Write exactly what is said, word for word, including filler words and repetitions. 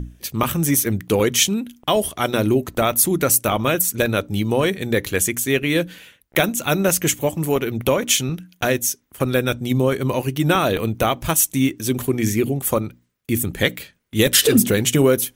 machen sie es im Deutschen auch analog dazu, dass damals Leonard Nimoy in der Classic-Serie ganz anders gesprochen wurde im Deutschen als von Leonard Nimoy im Original. Und da passt die Synchronisierung von Ethan Peck jetzt Stimmt. in Strange New Worlds